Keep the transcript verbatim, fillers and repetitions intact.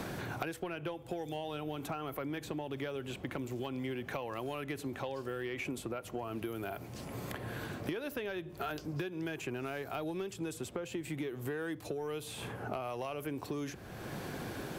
I just, when I don't pour them all in at one time, if I mix them all together, it just becomes one muted color. I want to get some color variation, so that's why I'm doing that. The other thing I, I didn't mention, and I, I will mention this especially if you get very porous, uh, a lot of inclusion.